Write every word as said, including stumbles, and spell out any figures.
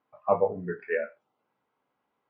aber umgekehrt.